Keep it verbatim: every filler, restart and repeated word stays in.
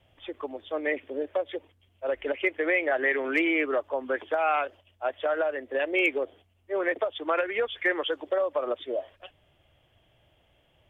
como son estos espacios, para que la gente venga a leer un libro, a conversar, a charlar entre amigos. Es un espacio maravilloso que hemos recuperado para la ciudad.